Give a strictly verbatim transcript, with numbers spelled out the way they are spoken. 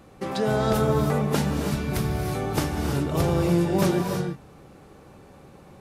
Down, and all you wanna